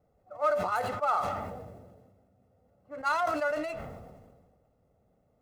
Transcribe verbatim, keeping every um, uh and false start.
और भाजपा चुनाव लड़ने